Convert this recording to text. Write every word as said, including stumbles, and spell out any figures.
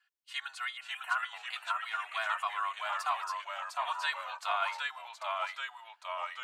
Humans are a unique animal in that we are aware of our own mortality. One day we will die. One day we will die. One day we will die.